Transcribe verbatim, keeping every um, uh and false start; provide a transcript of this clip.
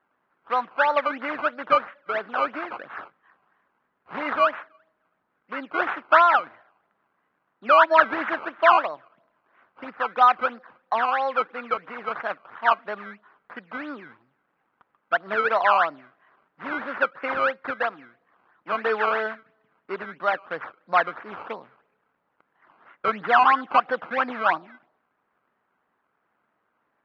from following Jesus because there's no Jesus. Jesus been crucified. No more Jesus to follow. He's forgotten all the things that Jesus had taught them to do. But later on, Jesus appeared to them when they were eating breakfast by the seashore. In John chapter twenty-one,